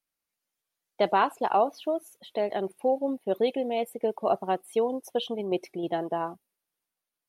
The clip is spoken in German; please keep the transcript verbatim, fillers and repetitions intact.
Der Basler Ausschuss stellt ein Forum für regelmäßige Kooperation zwischen den Mitgliedern dar.